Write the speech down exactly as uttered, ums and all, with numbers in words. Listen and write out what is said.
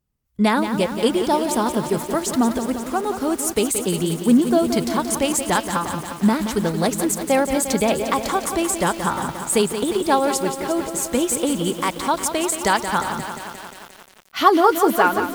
Now, now get eighty dollars off of your first month with promo code space eighty when you go to Talkspace dot com. Match with a licensed therapist today at Talkspace dot com. Save eighty dollars with code space eighty at Talkspace dot com. Hallo zusammen!